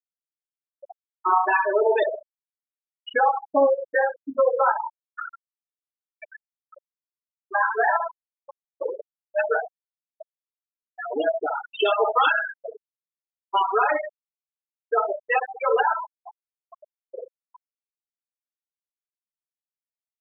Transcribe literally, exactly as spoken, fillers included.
Uh, back a little bit. Jump, pull, step to the right. Left, left. Left, right. Now left side. Shuffle front. Top right. Shuffle step to your left.